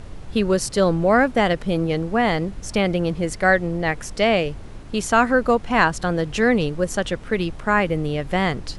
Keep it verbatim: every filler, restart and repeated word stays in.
He was still more of that opinion when, standing in his garden next day, he saw her go past on the journey with such a pretty pride in the event.